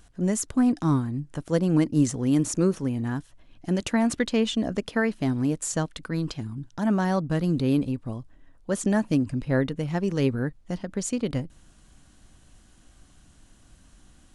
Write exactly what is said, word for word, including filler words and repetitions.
From this point on, the flitting went easily and smoothly enough, and the transportation of the Carey family itself to Greentown on a mild budding day in April was nothing compared to the heavy labor that had preceded it.